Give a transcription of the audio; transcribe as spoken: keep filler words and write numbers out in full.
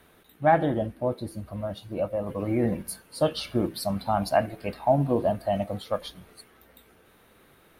Rather than purchasing commercially available units, such groups sometimes advocate home-built antenna constructions.